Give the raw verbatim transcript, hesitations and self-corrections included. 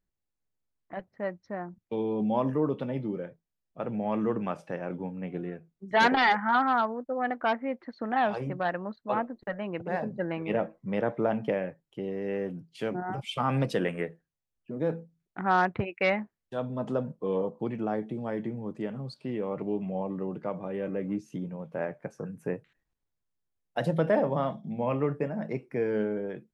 अच्छा अच्छा। तो मॉल रोड उतना ही दूर है। और मॉल रोड मस्त है यार घूमने के लिए। जाना है, हाँ हाँ, वो तो मैंने काफी अच्छा सुना है भाई, उसके बारे में, उस और वहां तो चलेंगे, पता है बिल्कुल चलेंगे। मेरा मेरा प्लान क्या है कि जब मतलब हाँ शाम में चलेंगे, क्योंकि हाँ ठीक है। जब मतलब अ, पूरी लाइटिंग वाइटिंग होती है ना उसकी, और वो मॉल रोड का भाई अलग ही सीन होता है कसम से। अच्छा पता है वहाँ मॉल रोड पे ना एक